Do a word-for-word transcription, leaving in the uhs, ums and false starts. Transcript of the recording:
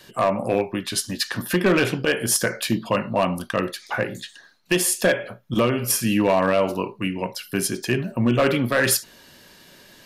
um, or we just need to configure a little bit, is step two point one, the go to page. This step loads the U R L that we want to visit in, and we're loading very